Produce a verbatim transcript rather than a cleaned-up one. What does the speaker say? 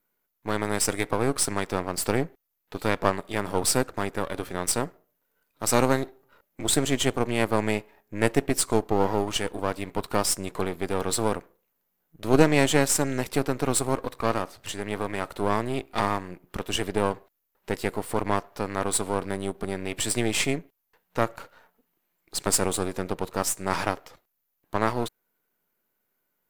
Moje meno je Sergej Pavliuk, jsem majitelem OneStory. Toto je pan Jan Housek, majitel EduFinance. A zároveň musím říct, že pro mě je velmi netypickou polohou, že uvádím podcast, nikoli video rozhovor. Důvodem je, že jsem nechtěl tento rozhovor odkládat. Přijde mě velmi aktuální a protože video teď jako formát na rozhovor není úplně nejpříznivější, tak jsme se rozhodli tento podcast nahrát. Pana Housek